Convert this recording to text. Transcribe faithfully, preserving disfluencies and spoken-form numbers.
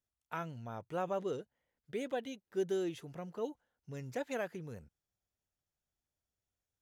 आं माब्लाबाबो बेबादि गोदै सुमफ्रामखौ मोनजाफेराखैमोन!